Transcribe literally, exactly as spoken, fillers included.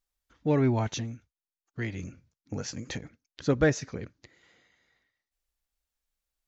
What are we watching, reading, listening to? So basically,